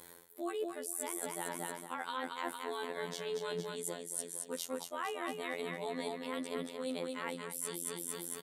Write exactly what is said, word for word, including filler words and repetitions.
forty percent of them are on F one or J one visas, which require their enrollment and employment at U C.